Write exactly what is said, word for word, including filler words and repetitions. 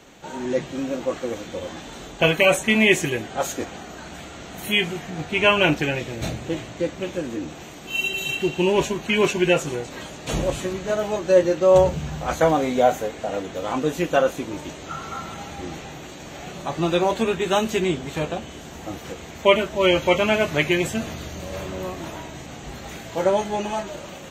Electrical করতে গেছে তখন। তাদেরকে আজকে নিয়েছিলেন? আজকে। কি কি কারণে আনছিলেন এখানে? ট্রিটমেন্টের জন্য। তো কোনো কি অসুবিধা আছে? অসুবিধা বলতে যে তো আসামার ইয়ে আছে তারা ভিতরে, আমরা বলছি তারা সিকিউরিটি। আপনাদের অথরিটি জানছেনি বিষয়টা? কয়টা কয়টা নাগাদ ভাইকে গেছে? কটা বলবো অনুমান